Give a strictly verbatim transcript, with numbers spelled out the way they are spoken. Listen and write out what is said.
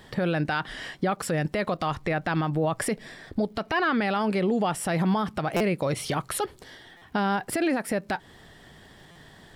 höllentää jaksojen tekotahtia tämän vuoksi. Mutta tänään meillä onkin luvassa ihan mahtava erikoisjakso. Sen lisäksi, että